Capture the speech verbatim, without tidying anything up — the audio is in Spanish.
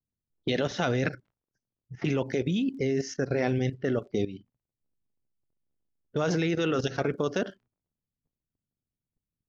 Quiero saber si lo que vi es realmente lo que vi. ¿Tú has leído los de Harry Potter?